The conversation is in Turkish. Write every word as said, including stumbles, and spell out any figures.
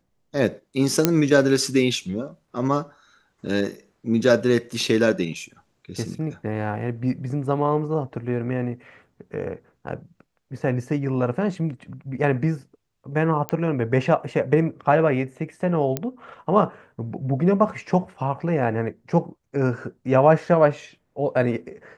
Evet, insanın mücadelesi değişmiyor ama e, mücadele ettiği şeyler değişiyor. Kesinlikle. Kesinlikle ya. Yani bi- bizim zamanımızda da hatırlıyorum yani, e, ha, mesela lise yılları falan, şimdi yani biz, ben hatırlıyorum be beş şey, benim galiba yedi sekiz sene oldu ama bu- bugüne bakış çok farklı yani. Hani çok e, yavaş yavaş o yani